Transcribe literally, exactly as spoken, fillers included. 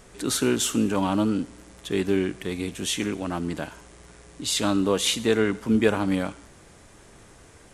뜻을 순종하는 저희들 되게 해주시길 원합니다. 이 시간도 시대를 분별하며